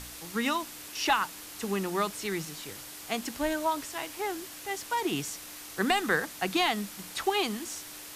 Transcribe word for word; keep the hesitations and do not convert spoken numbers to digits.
A real shot to win the World Series this year. And to play alongside him, best buddies. Remember, again, the Twins